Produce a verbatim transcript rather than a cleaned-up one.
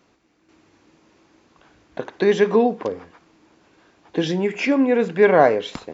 так ты же глупая, ты же ни в чем не разбираешься.